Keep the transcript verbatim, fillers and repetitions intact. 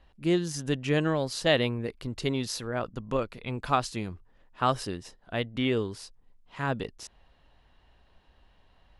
gives the general setting that continues throughout the book in costume, houses, ideals, habits.